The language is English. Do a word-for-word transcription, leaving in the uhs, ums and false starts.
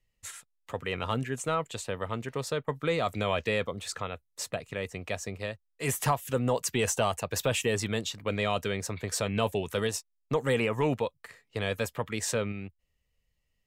probably in the hundreds now, just over a hundred or so probably. I've no idea, but I'm just kind of speculating, guessing here. It's tough for them not to be a startup, especially as you mentioned, when they are doing something so novel. There is not really a rule book. You know, there's probably some